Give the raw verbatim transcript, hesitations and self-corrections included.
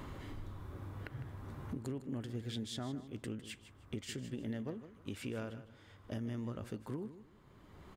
Group notification sound, it will it should be enabled if you are a member of a group.